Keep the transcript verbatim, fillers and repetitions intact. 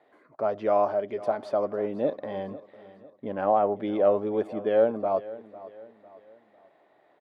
I'm glad y'all had a good time celebrating it, and you know, I will be I will be with you there in about